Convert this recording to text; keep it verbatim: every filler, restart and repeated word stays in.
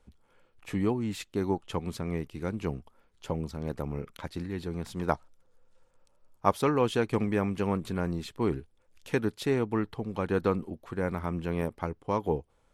주요 이십 개국 정상회의 기간 중 정상회담을 가질 예정이었습니다. 앞서 러시아 경비함정은 지난 이십오일 케르치 해협을 통과하려던 우크라이나 함정에 발포하고